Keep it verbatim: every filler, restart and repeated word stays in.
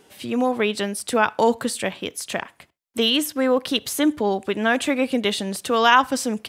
few more regions to our orchestra hits track. These we will keep simple with no trigger conditions to allow for some